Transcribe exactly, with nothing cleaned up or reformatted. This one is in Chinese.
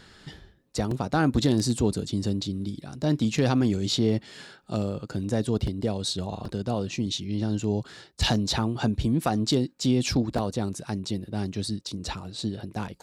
讲法，当然不见得是作者亲身经历啦，但的确他们有一些呃，可能在做田调的时候啊，得到的讯息，因为像是说很常很频繁接接触到这样子案件的，当然就是警察是很大一块。